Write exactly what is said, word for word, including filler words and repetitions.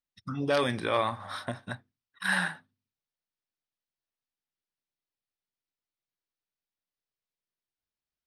سان داونز اه.